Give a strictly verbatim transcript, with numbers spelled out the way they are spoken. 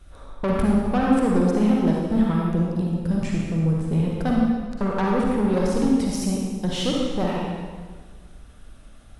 or to inquire for those they had left behind them in the country from whence they had come, or out of curiosity to see a ship that